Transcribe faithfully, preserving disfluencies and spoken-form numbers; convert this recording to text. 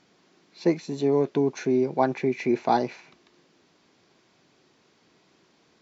six zero two three one three three five